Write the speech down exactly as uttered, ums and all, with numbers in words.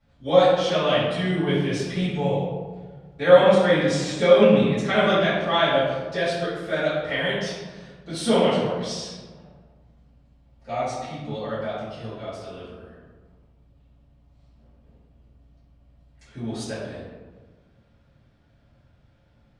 What shall I do with this people? They're almost ready to stone me. It's kind of like that cry of a desperate, fed-up parent, but so much worse. God's people are about to kill God's deliverer. Who will step in?